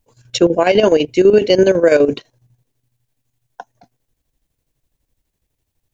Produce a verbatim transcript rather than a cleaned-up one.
to why don't we do it in the road?